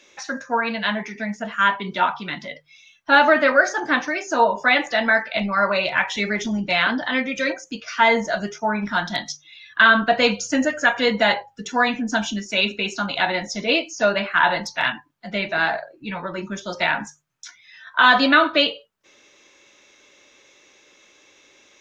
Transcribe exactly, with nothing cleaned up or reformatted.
for taurine and energy drinks that had been documented. However, there were some countries, so France, Denmark, and Norway actually originally banned energy drinks because of the taurine content. Um, but they've since accepted that the taurine consumption is safe based on the evidence to date, so they haven't banned. They've, uh, you know, relinquished those bans. Uh, the amount ba